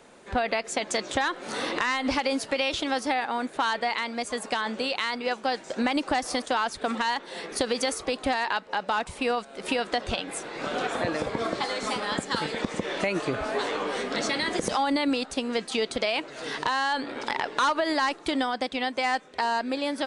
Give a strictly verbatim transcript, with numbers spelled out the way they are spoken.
products, et cetera. And her inspiration was her own father and Missus Gandhi, and we have got many questions to ask from her. So we just speak to her ab about few of few of the things. Hello. Hello, Shahnaz. How are you? Thank you. Shahnaz, it's honor meeting with you today. Um, I would like to know that you know there are uh, millions of